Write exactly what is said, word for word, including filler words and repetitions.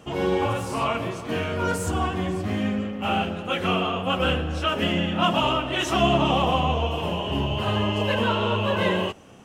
The sun is here, the sun is here, and the government shall be upon his shore.